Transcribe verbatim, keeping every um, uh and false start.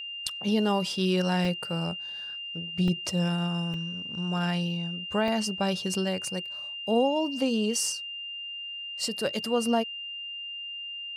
You know, he like uh, beat um, my breast by his legs, like all this. So it was like